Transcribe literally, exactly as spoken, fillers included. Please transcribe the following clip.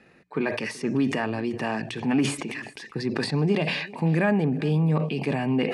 quella che è seguita alla vita giornalistica, se così possiamo dire, con grande impegno e grande